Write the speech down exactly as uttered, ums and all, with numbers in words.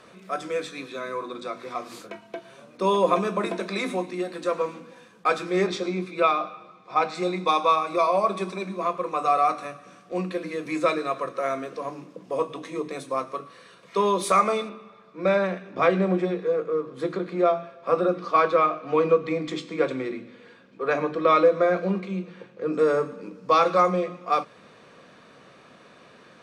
अजमेर शरीफ जाएं और उधर जाके हाजिरी करें। तो हमें बड़ी तकलीफ होती है कि जब हम अजमेर शरीफ या हाजी अली बाबा या और जितने भी वहाँ पर मज़ारात हैं उनके लिए वीज़ा लेना पड़ता है हमें, तो हम बहुत दुखी होते हैं इस बात पर। तो सामीन, मैं भाई ने मुझे जिक्र किया हज़रत ख्वाजा मोइनुद्दीन चिश्ती अजमेरी रहमतुल्लाह अलैह, मैं उनकी बारगाह में आप